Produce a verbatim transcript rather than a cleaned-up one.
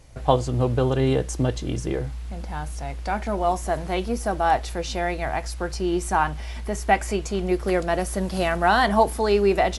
Positive mobility, it's much easier. Fantastic. Doctor Wilson, thank you so much for sharing your expertise on the SPECT C T nuclear medicine camera, and hopefully we've educated